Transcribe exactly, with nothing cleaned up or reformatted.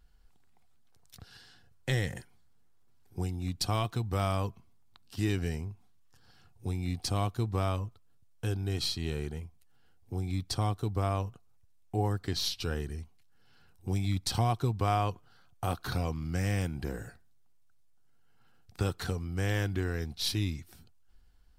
And when you talk about giving, when you talk about initiating, when you talk about orchestrating, when you talk about a commander, the commander in chief,